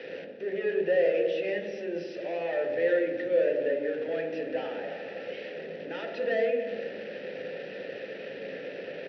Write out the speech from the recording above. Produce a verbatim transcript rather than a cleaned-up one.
You're here today, chances are very good that you're going to die. Not today.